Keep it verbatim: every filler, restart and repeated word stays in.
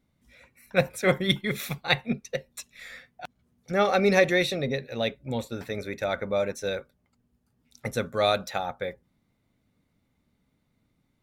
That's where you find it. No, I mean hydration to get like most of the things we talk about. It's a it's a broad topic.